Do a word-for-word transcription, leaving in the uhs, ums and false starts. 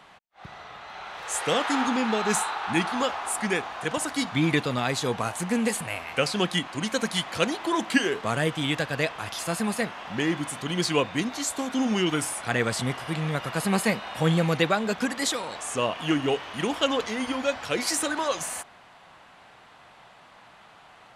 スターティングメンバーです。ねぎま、つくね、手羽先。ビールとの相性抜群ですね。だし巻き、鶏たたき、カニコロッケ。バラエティ豊かで飽きさせません。名物鶏飯はベンチスタートの模様です。カレーは締めくくりには欠かせません。今夜も出番が来るでしょう。さあ、いよいよいろはの営業が開始されます。